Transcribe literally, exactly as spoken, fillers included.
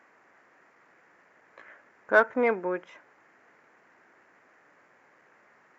как нибудь